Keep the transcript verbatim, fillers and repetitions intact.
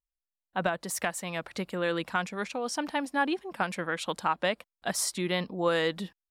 about discussing a particularly controversial, sometimes not even controversial topic, a student would